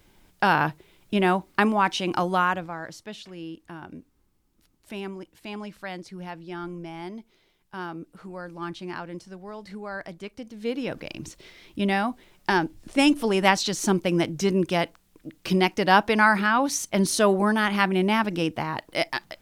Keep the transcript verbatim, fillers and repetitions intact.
uh, you know, I'm watching a lot of our, especially um, family family friends who have young men um, who are launching out into the world who are addicted to video games. You know, um, thankfully, that's just something that didn't get connected up in our house, and so we're not having to navigate that.